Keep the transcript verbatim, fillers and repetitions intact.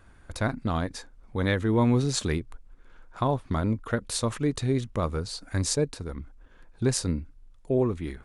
But at night, when everyone was asleep, Halfman crept softly to his brothers and said to them, "Listen, all of you.